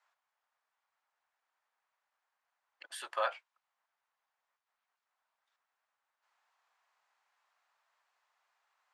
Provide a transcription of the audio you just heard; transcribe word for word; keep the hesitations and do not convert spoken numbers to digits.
Süper.